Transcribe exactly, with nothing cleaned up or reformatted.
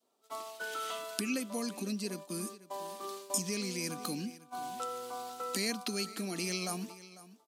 பிள்ளை போல் குறிஞ்சிருப்பு இதழில் இருக்கும் பெயர் துவைக்கும் அடியெல்லாம்